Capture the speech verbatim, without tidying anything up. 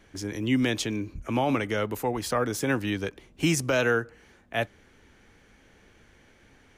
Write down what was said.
And you mentioned a moment ago before we started this interview that he's better at